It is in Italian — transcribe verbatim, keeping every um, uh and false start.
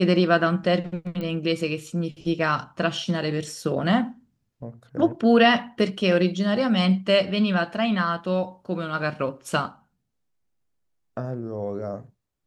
che deriva da un termine inglese che significa trascinare persone, Ok. oppure perché originariamente veniva trainato come una carrozza. Allora.